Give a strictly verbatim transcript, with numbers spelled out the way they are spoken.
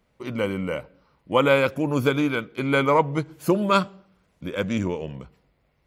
إلا لله، ولا يكون ذليلا إلا لربه ثم لأبيه وأمه.